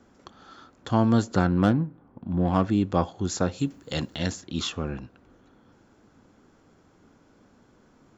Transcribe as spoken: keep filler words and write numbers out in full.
Thomas Dunman, Moulavi Babu Sahib, and S. Iswaran.